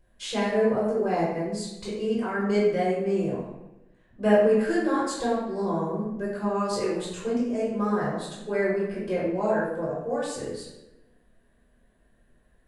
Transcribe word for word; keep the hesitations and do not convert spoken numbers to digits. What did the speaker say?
shadow of the wagons to eat our midday meal. But we could not stop long because it was twenty-eight miles to where we could get water for the horses.